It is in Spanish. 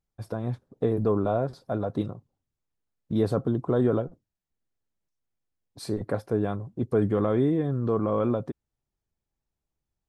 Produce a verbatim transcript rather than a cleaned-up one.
están eh, dobladas al latino. Y esa película yo la, sí, en castellano. Y pues yo la vi en doblado al latino.